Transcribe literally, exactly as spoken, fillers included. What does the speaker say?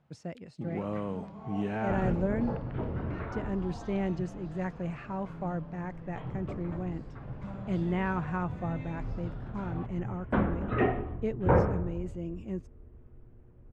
to set you straight. Whoa, yeah. And I learned to understand just exactly how far back that country went, and now how far back they've come and are coming. It was amazing. And